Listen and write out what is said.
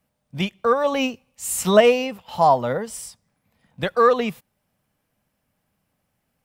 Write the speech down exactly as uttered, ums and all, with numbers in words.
the early slave haulers, the early